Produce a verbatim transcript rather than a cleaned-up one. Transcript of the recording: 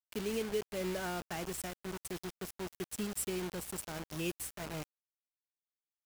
gelingen wird, wenn äh, beide Seiten tatsächlich das Potenzial sehen, dass das Land jetzt eine